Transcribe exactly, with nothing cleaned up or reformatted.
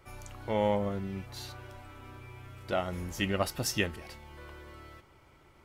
Und dann sehen wir, was passieren wird.